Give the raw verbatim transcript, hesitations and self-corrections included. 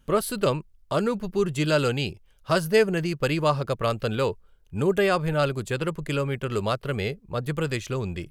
ప్రస్తుతం అనూప్ పుర్ జిల్లాలోని హస్దేవ్ నదీ పరీవాహక ప్రాంతంలో నూట యాభై నాలుగు చదరపు కిలోమీటర్లు మాత్రమే మధ్యప్రదేశ్లో ఉంది.